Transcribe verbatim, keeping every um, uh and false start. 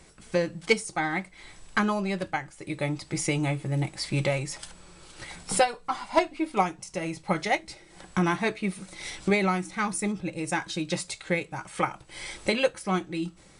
for this bag and all the other bags that you're going to be seeing over the next few days. So I hope you've liked today's project, and I hope you've realised how simple it is actually just to create that flap. They look slightly